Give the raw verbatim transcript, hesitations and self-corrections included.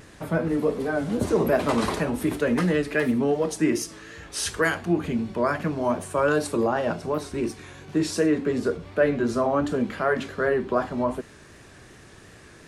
Mate, we've got the going. There's still about another ten or fifteen in there. It's gave me more. What's this? Scrapbooking black and white photos for layouts. What's this? This set has been designed to encourage creative black and white.